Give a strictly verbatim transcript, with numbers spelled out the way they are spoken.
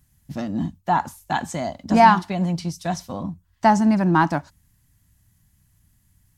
And that's that's it. It doesn't yeah. have to be anything too stressful. Doesn't even matter.